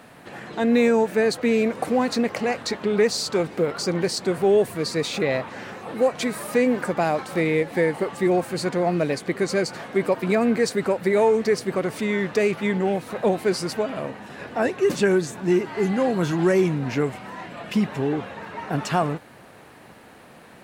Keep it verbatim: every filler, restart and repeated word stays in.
And Neil, there's been quite an eclectic list of books and list of authors this year. What do you think about the, the the authors that are on the list? Because there's, we've got the youngest, we've got the oldest, we've got a few debut authors as well. I think it shows the enormous range of people and talent